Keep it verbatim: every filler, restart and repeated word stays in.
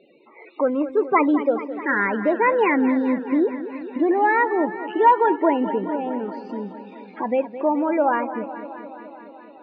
con estos palitos. Ay, déjame a mí, ¿sí? Yo lo hago, yo hago el puente. Bueno, sí. A ver cómo lo haces.